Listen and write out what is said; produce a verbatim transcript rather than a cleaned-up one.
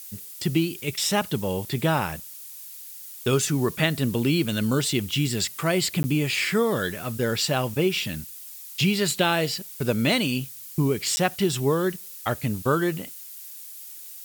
to be acceptable to God. Those who repent and believe in the mercy of Jesus Christ can be assured of their salvation. Jesus dies for the many who accept his word, are converted,